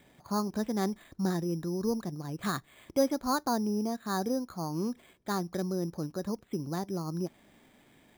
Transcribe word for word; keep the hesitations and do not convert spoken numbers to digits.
ห้องเพราะฉะนั้นมาเรียนรู้ร่วมกันไว้ค่ะโดยเฉพาะตอนนี้นะคะเรื่องของการประเมินผลกระทบสิ่งแวดล้อมเนี่ย